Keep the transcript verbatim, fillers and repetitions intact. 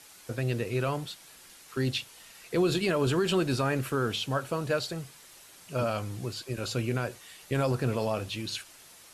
thing into eight ohms for each. It was, you know, it was originally designed for smartphone testing. Um, was, you know, so you're not, you're not looking at a lot of juice